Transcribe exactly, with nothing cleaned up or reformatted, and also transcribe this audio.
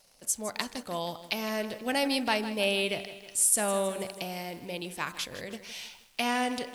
it's more ethical. And what I mean by made, sewn, and manufactured. And